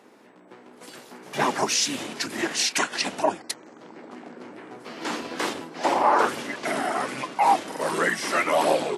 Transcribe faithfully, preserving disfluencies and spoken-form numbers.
Now proceed to the extraction point. I am operational.